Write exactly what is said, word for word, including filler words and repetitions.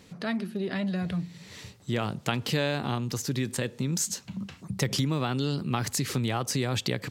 Danke für die Einladung. Ja, danke, dass du dir Zeit nimmst. Der Klimawandel macht sich von Jahr zu Jahr stärker